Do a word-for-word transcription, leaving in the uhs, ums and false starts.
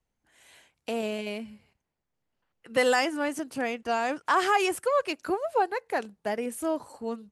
Eh, The Lines, Mice and Train Times. Ajá, y es como que, ¿cómo van a cantar eso juntos?